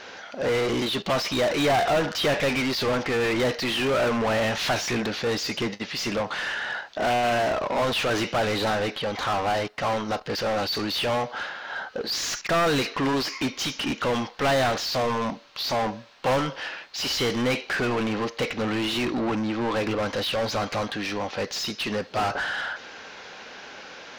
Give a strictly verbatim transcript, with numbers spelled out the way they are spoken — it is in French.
Et je pense qu'il y a, il y a un Tiaka qui dit souvent qu'il y a toujours un moyen facile de faire ce qui est difficile. Donc, euh, on ne choisit pas les gens avec qui on travaille quand la personne a la solution. Quand les clauses éthiques et compliance sont, sont bonnes, si ce n'est qu'au niveau technologie ou au niveau réglementation, on s'entend toujours en fait. Si tu n'es pas